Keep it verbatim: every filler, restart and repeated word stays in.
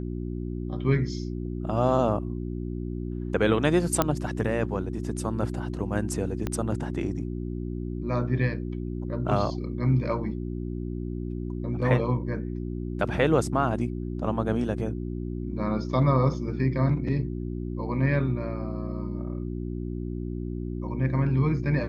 بتاعت ويجز. اه. طب الاغنيه دي تتصنف تحت راب ولا دي تتصنف تحت رومانسي ولا دي تتصنف تحت ايه دي؟ لا دي راب. راب اه. بص جامدة قوي. طب جامدة قوي حلو. قوي بجد. طب حلو، اسمعها دي طالما جميله كده. ده انا استنى بس، ده في كمان ايه، اغنية ال اغنية كمان لويجز تاني